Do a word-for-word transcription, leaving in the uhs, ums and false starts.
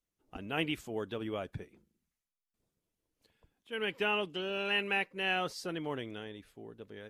on ninety-four W I P. Jerry McDonald, Glenn Macnow, Sunday morning, ninety-four W I